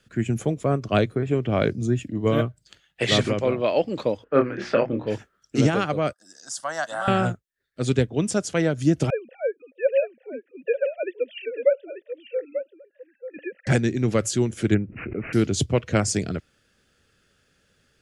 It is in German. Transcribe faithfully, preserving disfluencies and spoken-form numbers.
Küchenfunk waren drei Köche, unterhalten sich über... Ja. Hey, Stefan Paul war auch ein Koch. Ähm, ist auch ein Koch. Ja, ja aber es war ja, ja immer... Also der Grundsatz war ja, wir drei... Keine Innovation für, den, für das Podcasting an.